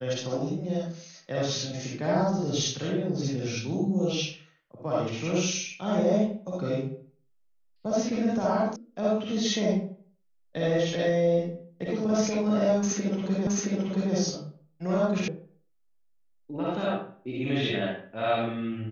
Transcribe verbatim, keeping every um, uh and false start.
esta linha é o significado das estrelas e das luas. Opa, e as pessoas, ah é? Ok. Basicamente a arte é o que tu dizes que é. É, é, aquilo parece que ela é o que fica na tua cabeça, fica na tua cabeça. Não é o que as... Lá está. I- Imagina,